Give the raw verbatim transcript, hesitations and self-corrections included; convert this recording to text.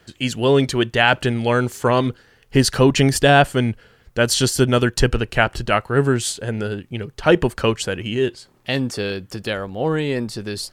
He's willing to adapt and learn from his coaching staff, and that's just another tip of the cap to Doc Rivers and the, you know, type of coach that he is. And to, to Daryl Morey and to this